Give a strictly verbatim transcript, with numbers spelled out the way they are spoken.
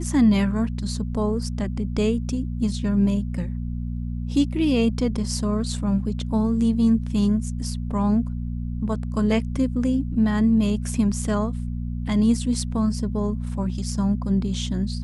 is an error to suppose that the deity is your maker. He created the source from which all living things sprung, but collectively man makes himself and is responsible for his own conditions.